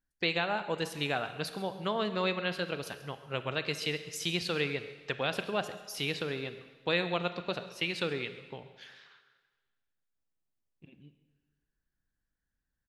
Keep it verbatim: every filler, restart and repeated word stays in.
pegada o desligada. No es como, no, me voy a poner a hacer otra cosa. No, recuerda que sigue sobreviviendo. ¿Te puede hacer tu base? Sigue sobreviviendo. ¿Puedes guardar tus cosas? Sigue sobreviviendo. Como...